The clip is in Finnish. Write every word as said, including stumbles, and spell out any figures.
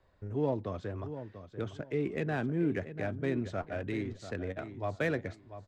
huoltoasema, jossa ei enää myydäkään bensaa ja dieseliä, vaan pelkästään